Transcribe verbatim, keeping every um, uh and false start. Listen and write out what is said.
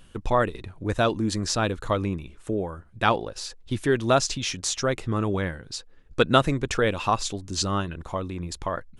departed, without losing sight of Carlini, for, doubtless, he feared lest he should strike him unawares, but nothing betrayed a hostile design on Carlini's part.